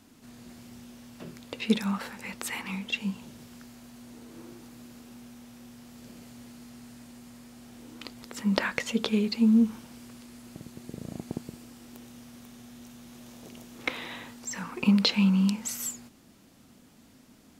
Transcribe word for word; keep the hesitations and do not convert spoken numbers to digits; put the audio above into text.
feed off of its energy. It's intoxicating. So in Chinese,